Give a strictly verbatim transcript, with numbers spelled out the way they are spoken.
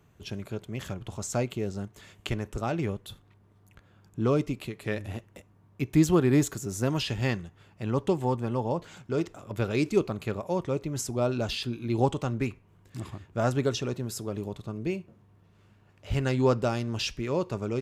שנקראת מיכאל, בתוך הסייקי הזה, כניטרליות, לא הייתי כ... כ... it is what it is כזה, זה מה שהן. הן לא טובות והן לא רעות, לא היית... וראיתי אותן כרעות, לא הייתי מסוגל לש... לראות אותן בי. נכון. ואז בגלל שלא הייתי מסוגל לראות אותן בי, הן היו עדיין משפיעות, אבל לא